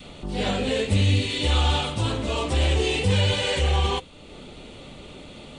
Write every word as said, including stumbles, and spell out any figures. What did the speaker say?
Qué alegría cuando me dijeron